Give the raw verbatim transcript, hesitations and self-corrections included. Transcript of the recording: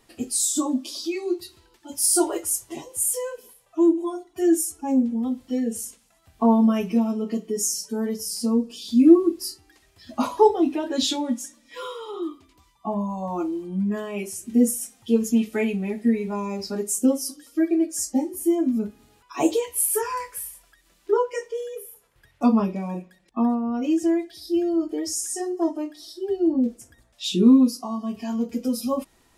It's so cute, but so expensive. I want this. I want this. Oh my god, look at this skirt. It's so cute. Oh my god, the shorts. Oh, nice. This gives me Freddie Mercury vibes, but it's still so freaking expensive. I get socks. Look at these. Oh my god. Oh, these are cute. They're simple but cute. Shoes. Oh my god, look at those low